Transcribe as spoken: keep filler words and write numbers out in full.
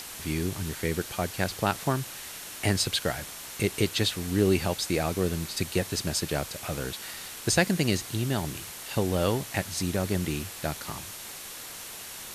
review on your favorite podcast platform, and subscribe. It, it just really helps the algorithm to get this message out to others. The second thing is email me, hello at z dog m d dot com.